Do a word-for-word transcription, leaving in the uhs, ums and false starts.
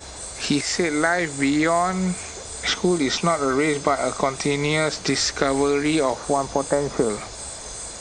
He said life beyond school is not a race but a continuous discovery of one's potential.